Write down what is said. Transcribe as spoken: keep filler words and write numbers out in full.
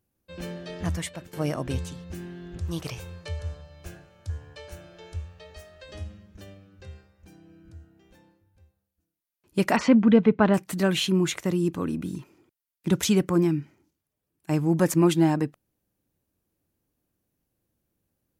Natož pak tvoje obětí. Nikdy. Jak asi bude vypadat další muž, který ji políbí? Kdo přijde po něm? A je vůbec možné, aby